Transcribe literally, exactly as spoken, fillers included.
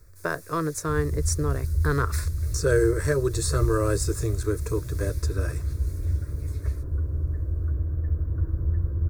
but on its own, it's not enough. So how would you summarise the things we've talked about today?